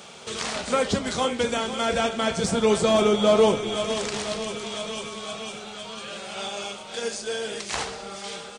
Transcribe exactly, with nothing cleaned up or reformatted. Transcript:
اونا که میخوان بدن مدد مجلس روزال الله رو